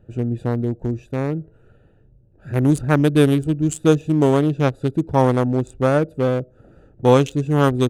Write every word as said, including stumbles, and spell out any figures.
شو میساند و کشتن، هنوز همه دنیس رو دوست داشتیم، با من این شخصیت کاملا مثبت و باهاش داشتیم همزاد